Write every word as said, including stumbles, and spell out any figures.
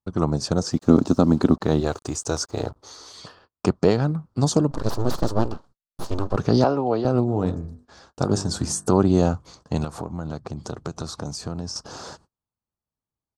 Lo que lo mencionas, sí, creo, yo también creo que hay artistas que, que pegan, no solo porque su música es buena, sino porque hay algo, hay algo en, tal vez en su historia, en la forma en la que interpreta sus canciones,